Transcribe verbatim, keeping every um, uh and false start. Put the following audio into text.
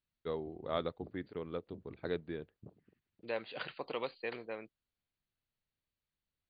او قاعد على الكمبيوتر ولا اللابتوب والحاجات دي يعني. ده مش اخر فتره بس يعني، ده من